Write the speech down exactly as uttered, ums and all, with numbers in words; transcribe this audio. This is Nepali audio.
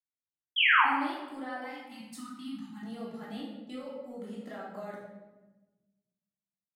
कुनै कुरालाई एकचोटि भनियो भने त्यो ऊभित्र गढ।